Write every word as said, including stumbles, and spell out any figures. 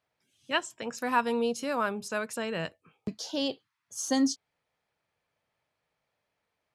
Yes, thanks for having me too. I'm so excited. Kate, since